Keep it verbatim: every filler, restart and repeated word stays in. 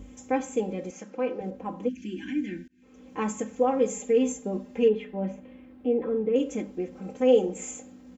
expressing their disappointment publicly either, as the florist's Facebook page was inundated with complaints.